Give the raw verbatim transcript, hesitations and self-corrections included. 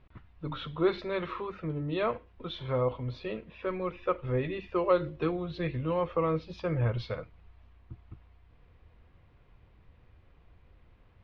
Deg useggas n alef u tmenmiya u sebɛa u xemsin, tamurt taqbaylit tuɣal ddaw uzaglu afransis amhersan.